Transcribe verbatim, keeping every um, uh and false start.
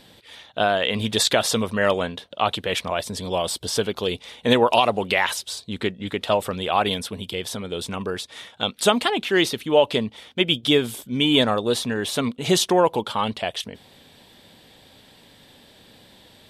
Uh, and he discussed some of Maryland occupational licensing laws specifically, and there were audible gasps. You could you could tell from the audience when he gave some of those numbers. Um, so I'm kind of curious if you all can maybe give me and our listeners some historical context. Maybe.